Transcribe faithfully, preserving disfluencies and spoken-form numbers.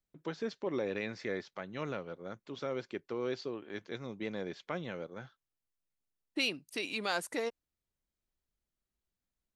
Pues es por la herencia española, ¿verdad? Tú sabes que todo eso, eh, eso nos viene de España, ¿verdad? Sí, sí, y más que